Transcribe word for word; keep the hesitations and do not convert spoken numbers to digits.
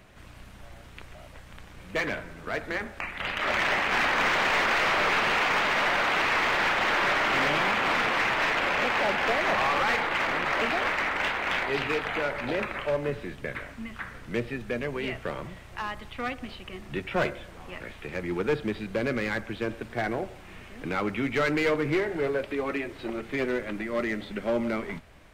Benner, right, ma'am? Looks like Benner. All right. Is it uh, Miss or Missus Benner? Miss. Missus Benner, where yes. are you from? Uh, Detroit, Michigan. Detroit. Yes. Nice to have you with us. Missus Benner, may I present the panel? And now would you join me over here, and we'll let the audience in the theater and the audience at home know